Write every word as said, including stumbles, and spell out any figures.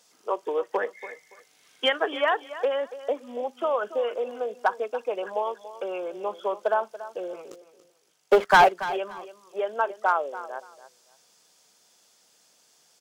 no tuve pues. Y en realidad es, es mucho ese el mensaje que queremos eh, nosotras eh, dejar bien, bien marcado, ¿verdad?